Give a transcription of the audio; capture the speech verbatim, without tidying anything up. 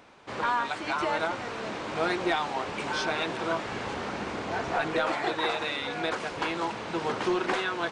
ah, la sì, camera, certo. Noi andiamo in centro, andiamo a vedere il mercatino, dopo torniamo